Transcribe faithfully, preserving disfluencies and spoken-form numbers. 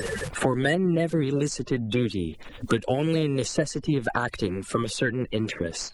For men never elicited duty, but only necessity of acting from a certain interest.